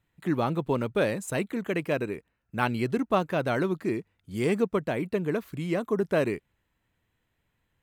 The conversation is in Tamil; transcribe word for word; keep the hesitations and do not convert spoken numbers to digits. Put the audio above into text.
சைக்கிள் வாங்கப் போனப்ப சைக்கிள் கடைக்காரரு நான் எதிர்பாக்காத அளவுக்கு ஏகப்பட்ட ஐட்டங்கள ஃப்ரீயா கொடுத்தாரு.